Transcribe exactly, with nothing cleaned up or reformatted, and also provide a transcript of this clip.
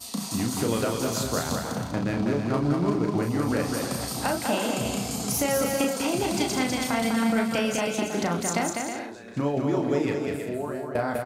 You fill it up with scrap, and then we'll come remove it when you're ready. Okay. So, is payment determined by the number of days I keep the dumpster? No, we'll weigh it before and after.